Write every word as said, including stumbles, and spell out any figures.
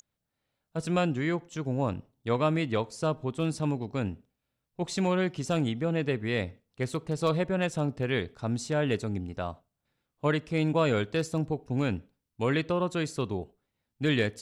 하지만 뉴욕주 공원 여가 및 역사 보존 사무국은 혹시 모를 기상 이변에 대비해 계속해서 해변의 상태를 감시할 예정입니다. 허리케인과 열대성 폭풍은 멀리 떨어져 있어도 늘 예측